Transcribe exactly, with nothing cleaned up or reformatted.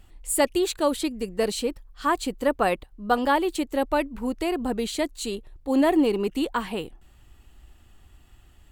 सतीश कौशिक दिग्दर्शित हा चित्रपट बंगाली चित्रपट भूतेर भबिश्यतची पुनर्निर्मिती आहे.